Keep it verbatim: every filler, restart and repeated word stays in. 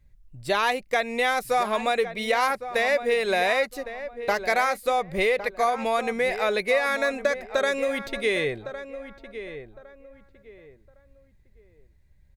जाहि कन्या सँ हमर बियाह तय भेल अछि तकरा सँ भेंट कऽ मनमे अलगे आनन्दक तरंग उठि गेल।